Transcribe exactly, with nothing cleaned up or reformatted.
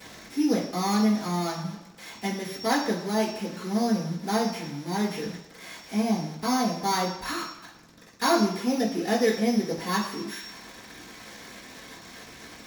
He went on and on, and the spark of light kept growing larger and larger, and by and by, pop, out he came at the other end of the passage.